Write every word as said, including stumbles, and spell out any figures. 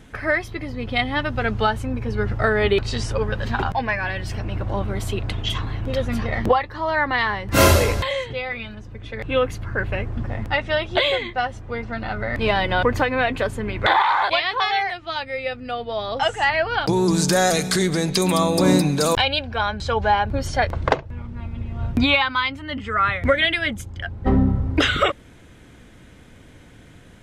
Curse because we can't have it, but a blessing because we're already just over the top. Oh my god, I just got makeup all over his seat. Don't tell him. He doesn't care. What color are my eyes? Wait, scary in this picture. He looks perfect. Okay. I feel like he's the best boyfriend ever. Yeah, I know. We're talking about Justin Bieber. What and color in the vlogger you have no balls? Okay, I will. Who's that creeping through my window? I need gum so bad. Who's tech? I don't have any left. Yeah, mine's in the dryer. We're gonna do it.